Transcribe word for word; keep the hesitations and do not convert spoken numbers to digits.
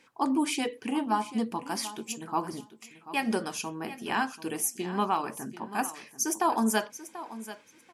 odbył się prywatny pokaz sztucznych ogni. Jak donoszą media, które sfilmowały ten pokaz, został on za